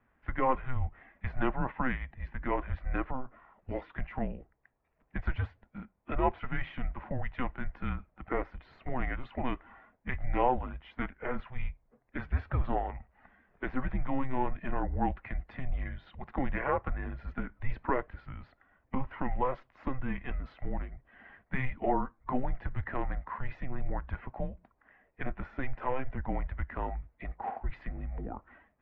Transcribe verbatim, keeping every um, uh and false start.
The God who is never afraid. He's the God who's never lost control. And so just an observation before we jump into the passage this morning. I just want to acknowledge that as we, as this goes on, as everything going on in our world continues, what's going to happen is, is that these practices, both from last Sunday and this morning, they are going to become increasingly more difficult, and at the same time, they're going to become increasingly more